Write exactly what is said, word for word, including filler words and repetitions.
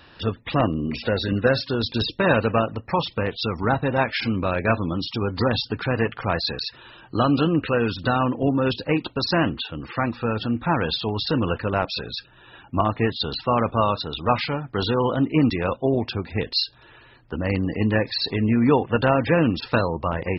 have plunged as investors despaired about the prospects of rapid action by governments to address the credit crisis. London closed down almost eight percent, and Frankfurt and Paris saw similar collapses. Markets as far apart as Russia, Brazil and India all took hits. The main index in New York, the Dow Jones, fell by eight